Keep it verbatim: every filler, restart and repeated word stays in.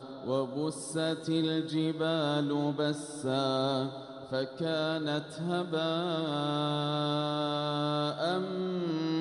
وبست الجبال بسا فكانت هباء